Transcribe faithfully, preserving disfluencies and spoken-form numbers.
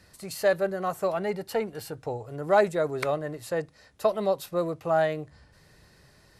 sixty-seven, and I thought I need a team to support, and the radio was on and it said Tottenham Hotspur were playing